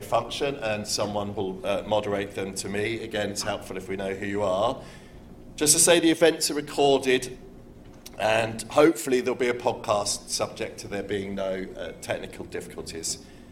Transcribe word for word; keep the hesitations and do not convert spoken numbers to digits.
function and someone will uh, moderate them to me. Again, it's helpful if we know who you are. Just to say the events are recorded and hopefully there'll be a podcast subject to there being no uh, technical difficulties.